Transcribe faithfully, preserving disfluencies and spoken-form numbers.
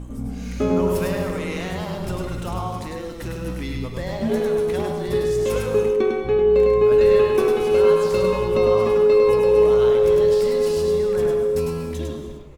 No fairy and no the dog tale could be but better, cause it's true. But it was not so long ago, I guess it's you now too.